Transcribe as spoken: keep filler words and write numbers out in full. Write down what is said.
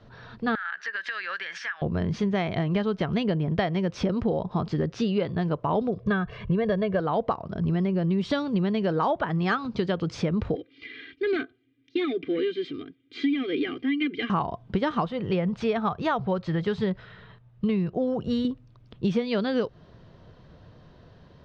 那这个就有点像我们现在呃应该说讲那个年代那个钱婆哈，指的妓院那个保姆，那里面的那个老鸨呢，里面那个女生，里面那个老板娘就叫做钱婆。那么药婆又是什么？吃药的药，但应该比较好比较好去连接哈。药婆指的就是女巫医，以前有那个